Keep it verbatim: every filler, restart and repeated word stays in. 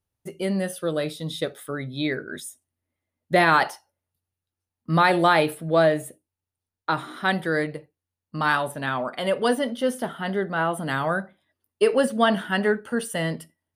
in this relationship for years that my life was a hundred miles an hour. And it wasn't just a hundred miles an hour. It was one hundred percent